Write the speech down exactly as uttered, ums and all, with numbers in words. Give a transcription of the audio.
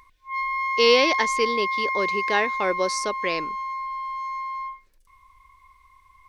এয়াই আছিল নেকি অধিকাৰ সৰ্বস্ব প্ৰেম?